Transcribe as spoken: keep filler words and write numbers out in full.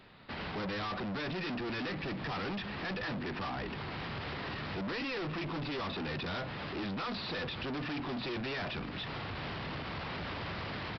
where they are converted into an electric current and amplified. The radio frequency oscillator is thus set to the frequency of the atoms.